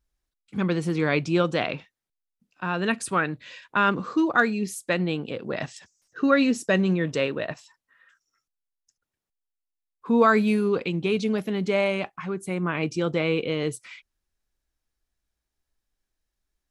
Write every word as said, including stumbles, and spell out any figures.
Remember, this is your ideal day. Uh, the next one, um, who are you spending it with? Who are you spending your day with? Who are you engaging with in a day? I would say my ideal day is